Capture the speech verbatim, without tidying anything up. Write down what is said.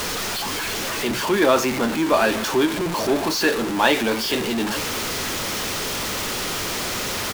Im Frühjahr sieht man überall Tulpen, Krokusse und Maiglöckchen in den